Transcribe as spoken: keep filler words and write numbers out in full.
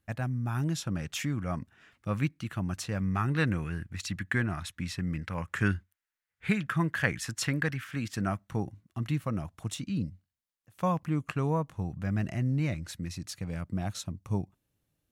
er der mange, som er i tvivl om, hvorvidt de kommer til at mangle noget, hvis de begynder at spise mindre kød. Helt konkret så tænker de fleste nok på, om de får nok protein. For at blive klogere på, hvad man ernæringsmæssigt skal være opmærksom på,